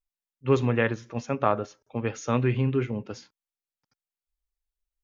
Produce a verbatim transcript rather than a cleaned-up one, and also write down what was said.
Duas mulheres estão sentadas, conversando e rindo juntas.